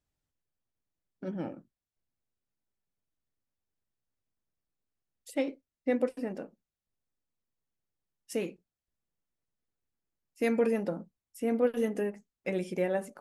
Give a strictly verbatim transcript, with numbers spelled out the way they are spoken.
Ujú. Sí, cien por ciento. Sí, cien cien por ciento cien por ciento elegiría la